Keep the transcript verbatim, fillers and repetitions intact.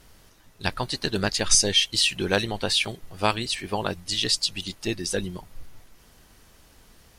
La quantité de matière sèche issue de l'alimentation varie suivant la digestibilité des aliments.